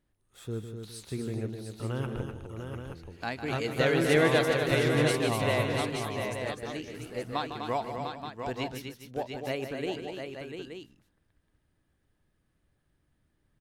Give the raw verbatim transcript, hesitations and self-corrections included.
for stealing an apple. An apple. I agree. It, there is zero justification. It's their belief. It might be wrong, but it's what they believe.